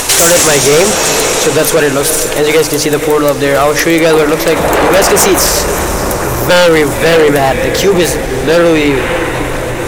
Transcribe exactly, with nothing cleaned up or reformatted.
started my game. So that's what it looks like. As you guys can see the portal up there. I'll show you guys what it looks like. You guys can see it's very, very bad. The cube is literally